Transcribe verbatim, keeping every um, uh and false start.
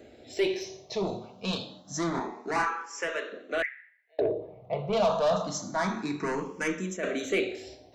six, two, eight, zero, one, seven, nine, four. And date of birth is ninth April nineteen seventy-six.